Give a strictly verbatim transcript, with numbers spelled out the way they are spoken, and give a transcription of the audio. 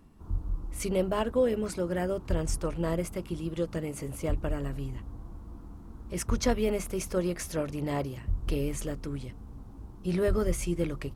Sin embargo, hemos logrado trastornar este equilibrio tan esencial para la vida. Escucha bien esta historia extraordinaria, que es la tuya, y luego decide lo que